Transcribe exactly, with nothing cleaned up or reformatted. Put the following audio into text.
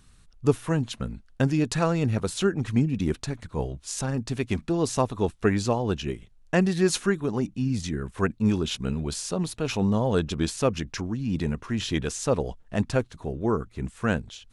The Frenchman and the Italian have a certain community of technical, scientific, and philosophical phraseology, and it is frequently easier for an Englishman with some special knowledge of his subject to read and appreciate a subtle and technical work in French